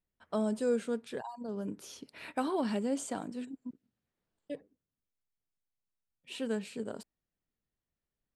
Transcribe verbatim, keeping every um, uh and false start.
嗯，就是说治安的问题。然后我还在想，就是是的，是的，